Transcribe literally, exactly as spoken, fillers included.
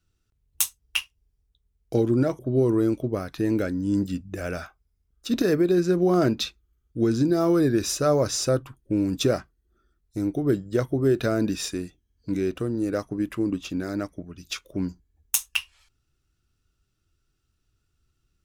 Olunaku lwo olw'enkuba ate nga nnyingi ddala. Kiteeberezebwa nti we zinaawerera essaawa ssatu ku nkya enkuba ejja kuba etandise ng'etonnyera ku bitundu kinaana ku buli kikumi.